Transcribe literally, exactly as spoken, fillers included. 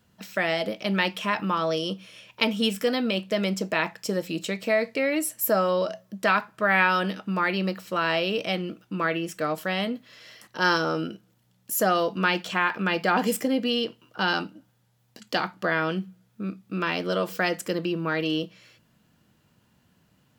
Fred and my cat Molly, and he's going to make them into Back to the Future characters. So Doc Brown, Marty McFly, and Marty's girlfriend. Um, so my cat, my dog is going to be um, Doc Brown. M- my little Fred's going to be Marty.